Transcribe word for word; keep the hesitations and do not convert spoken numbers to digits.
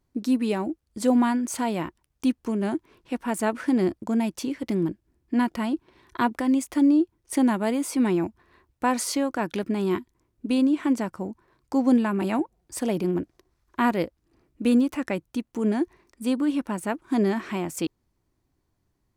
गिबियाव ज'मान शाहया तिपुनो हेफाजाब होनो गनायथि होदोंमोन, नाथाय आफगानिस्ताननि सोनाबारि सीमायाव पारश्य गाग्लोबनाया बेनि हानजाखौ गुबुन लामायाव सोलायदोंमोन, आरो बेनि थाखाय तिपुनो जेबो हेफाजाब होनो हायासै।